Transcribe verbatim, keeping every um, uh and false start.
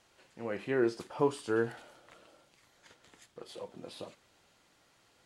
Anyway, here is the poster. Let's open this up.